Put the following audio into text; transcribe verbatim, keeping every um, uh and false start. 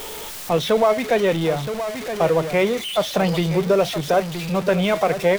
El seu avi callaria, però aquell estrany vingut de la ciutat no tenia per què